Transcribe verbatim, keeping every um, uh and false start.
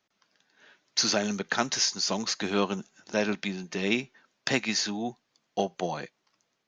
Zu seinen bekanntesten Songs gehören "That'll Be the Day", "Peggy Sue", "Oh Boy!